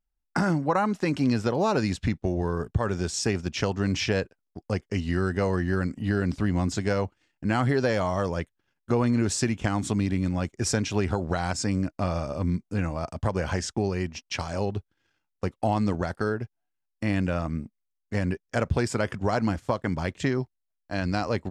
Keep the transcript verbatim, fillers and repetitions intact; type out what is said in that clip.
what I'm thinking is that a lot of these people were part of this Save the Children shit like a year ago or a year and year and three months ago. And now here they are like going into a city council meeting and like essentially harassing, uh, um, you know, a, probably a high school age child, like on the record. And, um, and at a place that I could ride my fucking bike to. And that like